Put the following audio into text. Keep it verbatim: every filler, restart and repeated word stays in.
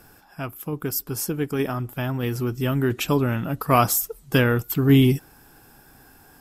have focused specifically on families with younger children across their three